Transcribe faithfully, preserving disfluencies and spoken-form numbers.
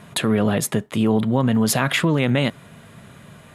to realize that the old woman was actually a man.